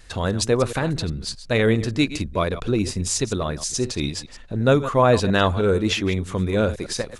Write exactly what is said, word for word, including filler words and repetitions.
times there were phantoms. They are interdicted by the police in civilized cities, and no cries are now heard issuing from the earth except